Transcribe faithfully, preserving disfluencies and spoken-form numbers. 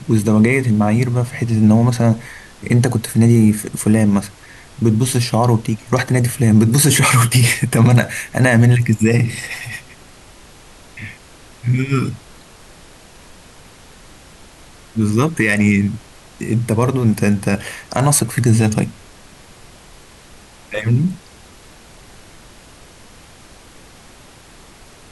وازدواجية المعايير بقى في حتة إن هو مثلا أنت كنت في نادي ف- فلان مثلا، بتبص الشعار وتيجي، رحت نادي فلان بتبص الشعار وتيجي. طب أنا أنا أأمن لك إزاي؟ بالظبط يعني. أنت برضو أنت أنت أنا أثق فيك إزاي طيب؟ فاهمني؟